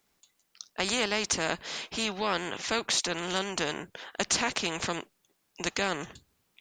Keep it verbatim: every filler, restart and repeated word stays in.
A year later, he won Folkestone London, attacking from the gun.